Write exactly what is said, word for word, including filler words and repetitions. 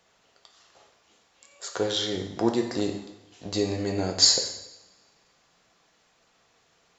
скажи будет ли деноминация